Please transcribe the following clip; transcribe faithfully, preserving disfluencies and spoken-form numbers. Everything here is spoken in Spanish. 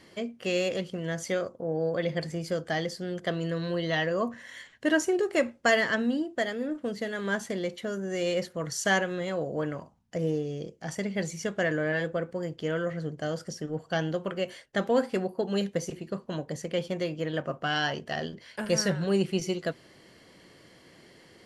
que el gimnasio o el ejercicio tal es un camino muy largo, pero siento que para a mí, para mí me funciona más el hecho de esforzarme o bueno, eh, hacer ejercicio para lograr el cuerpo que quiero, los resultados que estoy buscando, porque tampoco es que busco muy específicos, como que sé que hay gente que quiere la papá y tal, que eso es Ajá. muy difícil